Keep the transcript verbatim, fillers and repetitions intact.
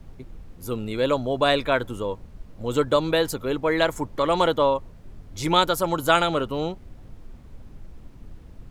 जमनीवेलो mobile काड तुजो. म्हजो dumbbell सकयल पडल्यार फुट्टलो मरे तो. जिमांत आसा म्हूण जाणा मरे तूं?